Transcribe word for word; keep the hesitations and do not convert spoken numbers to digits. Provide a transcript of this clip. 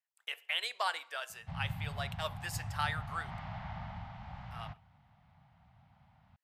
If anybody does it, I feel like, of this entire group, um,